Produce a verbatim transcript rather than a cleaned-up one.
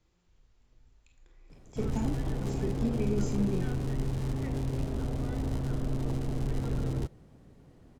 Титан после гибели Земли.